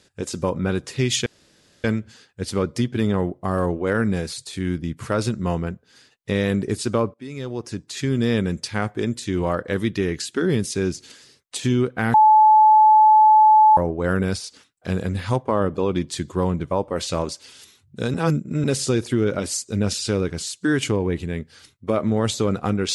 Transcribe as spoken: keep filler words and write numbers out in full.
It's about meditation. It's about deepening our, our awareness to the present moment. And it's about being able to tune in and tap into our everyday experiences to act our awareness and, and help our ability to grow and develop ourselves. And not necessarily through a, a necessarily like a spiritual awakening, but more so an understanding